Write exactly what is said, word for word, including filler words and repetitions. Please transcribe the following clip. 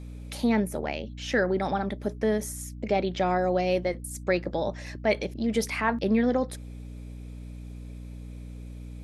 cans away. Sure, we don't want them to put the spaghetti jar away that's breakable, but if you just have in your little